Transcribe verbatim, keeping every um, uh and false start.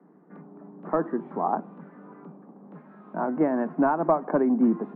cartridge slot. Now again, it's not about cutting deep. It's